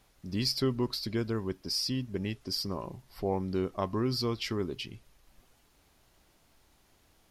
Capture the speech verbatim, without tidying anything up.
These two books together with "The Seed Beneath the Snow" form the Abruzzo Trilogy.